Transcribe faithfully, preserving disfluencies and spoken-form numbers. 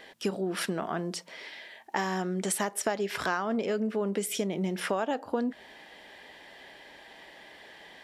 gerufen. Und ähm, das hat zwar die Frauen irgendwo ein bisschen in den Vordergrund